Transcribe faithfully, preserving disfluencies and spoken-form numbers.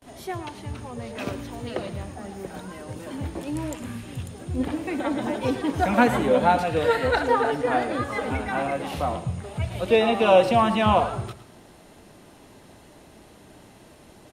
像吗？先后那个从你回家开始没有没有，因为刚开始有他那个有音拍，他他就爆。哦，对，那个先王先后。